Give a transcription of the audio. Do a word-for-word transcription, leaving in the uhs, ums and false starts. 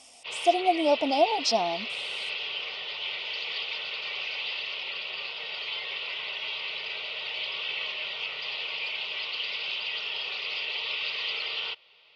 Sitting in the open air, John.